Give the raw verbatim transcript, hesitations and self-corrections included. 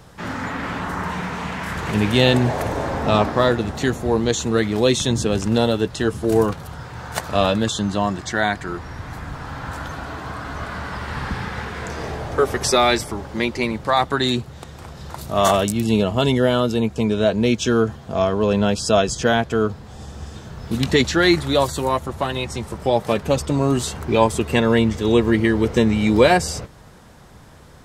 And again, uh, prior to the Tier four emission regulation, so it has none of the Tier four uh, emissions on the tractor. Perfect size for maintaining property, uh, using it on hunting grounds, anything to that nature. Uh, really nice size tractor. We do take trades. We also offer financing for qualified customers. We also can arrange delivery here within the U S